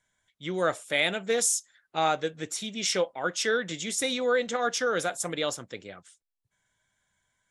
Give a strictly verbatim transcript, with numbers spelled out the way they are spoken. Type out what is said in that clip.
you were a fan of this. Uh, the, the T V show Archer. Did you say you were into Archer, or is that somebody else I'm thinking of?